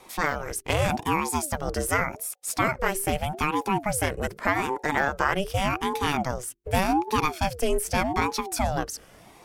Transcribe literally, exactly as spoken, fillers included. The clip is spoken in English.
flowers, and irresistible desserts. Start by saving thirty-three percent with Prime on all body care and candles. Then get a fifteen stem bunch of tulips